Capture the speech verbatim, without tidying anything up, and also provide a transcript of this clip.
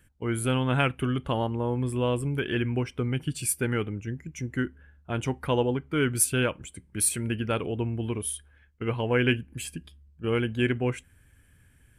O yüzden ona her türlü tamamlamamız lazım da elim boş dönmek hiç istemiyordum çünkü. Çünkü hani çok kalabalıktı ve biz şey yapmıştık. Biz şimdi gider odun buluruz. Böyle havayla gitmiştik. Böyle geri boş